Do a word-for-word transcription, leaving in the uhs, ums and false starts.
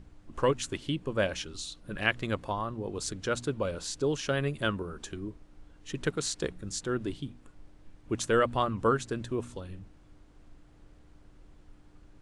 approached the heap of ashes, and acting upon what was suggested by a still-shining ember or two, she took a stick and stirred the heap, which thereupon burst into a flame.